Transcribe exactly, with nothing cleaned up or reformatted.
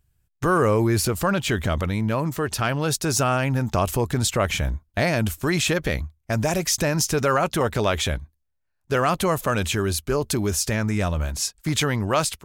Burrow is a furniture company known for timeless design and thoughtful construction, and free shipping, and that extends to their outdoor collection. Their outdoor furniture is built to withstand the elements, featuring rust